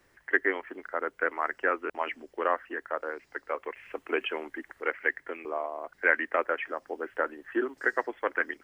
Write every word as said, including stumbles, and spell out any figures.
Cred că e un film care te marchează. M-aș bucura fiecare spectator să plece un pic reflectând la realitatea și la povestea din film. Cred că a fost foarte bine.